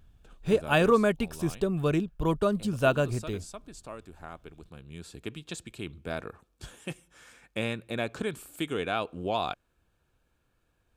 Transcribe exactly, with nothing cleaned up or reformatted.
हे aromatic सिस्टमवरील प्रोटॉनची जागा घेते. And and I couldn't figure it out why.